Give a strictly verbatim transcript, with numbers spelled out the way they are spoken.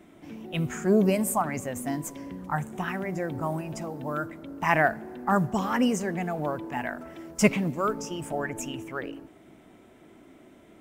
Improve insulin resistance, our thyroids are going to work better. Our bodies are going to work better to convert T four to T three.